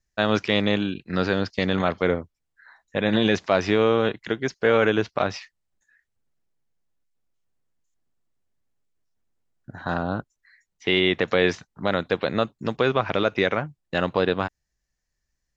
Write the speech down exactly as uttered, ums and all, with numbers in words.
sabemos que en el, no sabemos qué en el mar, pero era en el espacio, creo que es peor el espacio. Ajá. Sí, te puedes, bueno, te pue- no, no puedes bajar a la Tierra, ya no podrías bajar.